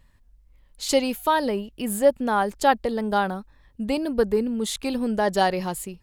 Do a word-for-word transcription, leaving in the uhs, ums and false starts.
ਸ਼ਰੀਫਾਂ ਲਈ ਇੱਜ਼ਤ ਨਾਲ ਝੱਟ ਲੰਘਾਣਾ ਦਿਨ-ਬ-ਦਿਨ ਮੁਸ਼ਕਿਲ ਹੁੰਦਾ ਜਾ ਰਿਹਾ ਸੀ.